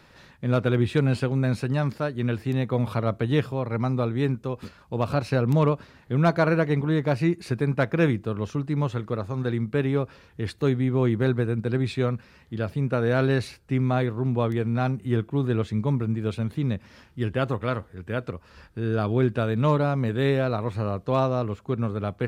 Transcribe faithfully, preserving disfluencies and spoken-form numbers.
En la televisión en Segunda Enseñanza y en el cine con Jarapellejo, Remando al viento o Bajarse al moro, en una carrera que incluye casi setenta créditos, los últimos El corazón del imperio, Estoy vivo y Velvet en televisión, y la cinta de Alex, Tim May, Rumbo a Vietnam y El club de los incomprendidos en cine. Y el teatro, claro, el teatro. La vuelta de Nora, Medea, La rosa tatuada, Los cuernos de la peste,